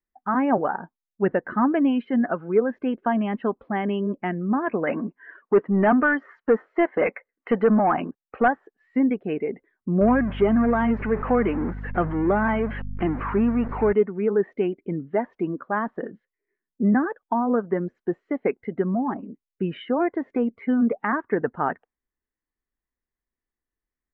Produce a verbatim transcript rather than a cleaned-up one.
Iowa, with a combination of real estate financial planning and modeling with numbers specific to Des Moines, plus syndicated, more generalized recordings of live and pre-recorded real estate investing classes, not all of them specific to Des Moines. Be sure to stay tuned after the podcast.